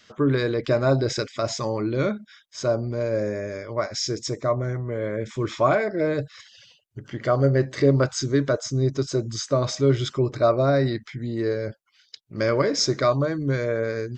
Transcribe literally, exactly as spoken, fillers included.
un peu le, le canal de cette façon-là. Ça me, ouais, c'est c'est quand même, il faut le faire. euh, et puis quand même être très motivé, patiner toute cette distance-là jusqu'au travail. Et puis, euh, mais ouais, c'est quand même euh, une